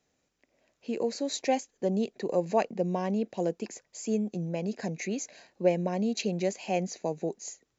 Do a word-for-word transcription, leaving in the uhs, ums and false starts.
he also stressed the need to avoid the money politics seen in many countries where money changes hands for votes